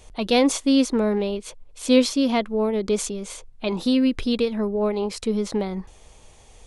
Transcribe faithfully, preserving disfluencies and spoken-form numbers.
Against these mermaids, Circe had warned Odysseus, and he repeated her warnings to his men.